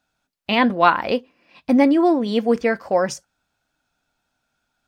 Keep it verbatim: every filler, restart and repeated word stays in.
and why, and then you will leave with your course